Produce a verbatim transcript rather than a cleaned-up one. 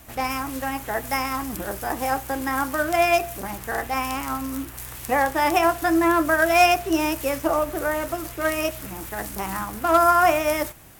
Down, drink her down. Here's a health to number eight. Drink her down. Here's a health to number eight. Yankees hold the rebels great. Drink her down, boys.